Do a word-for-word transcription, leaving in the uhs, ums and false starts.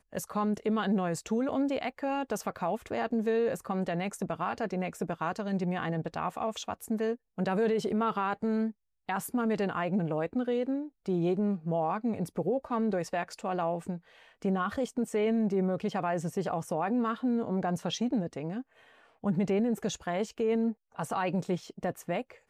Es kommt immer ein neues Tool um die Ecke, das verkauft werden will. Es kommt der nächste Berater, die nächste Beraterin, die mir einen Bedarf aufschwatzen will. Und da würde ich immer raten, erstmal mit den eigenen Leuten reden, die jeden Morgen ins Büro kommen, durchs Werkstor laufen, die Nachrichten sehen, die möglicherweise sich auch Sorgen machen um ganz verschiedene Dinge und mit denen ins Gespräch gehen, was eigentlich der Zweck